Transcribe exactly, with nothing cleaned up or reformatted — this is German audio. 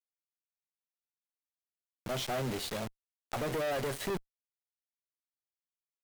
Wahrscheinlich, ja. Aber der, der Film